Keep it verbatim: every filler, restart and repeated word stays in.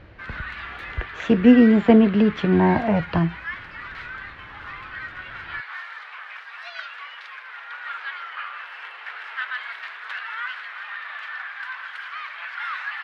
Сибири незамедлительно это.